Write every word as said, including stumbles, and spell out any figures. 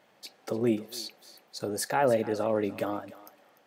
the leaves. So the skylight is already gone.